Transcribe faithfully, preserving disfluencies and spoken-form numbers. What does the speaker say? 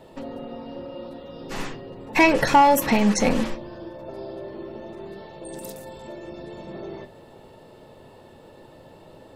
Paint Carl's painting.